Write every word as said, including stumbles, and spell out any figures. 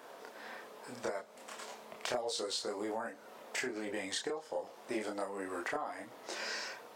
that tells us that we weren't truly being skillful, even though we were trying.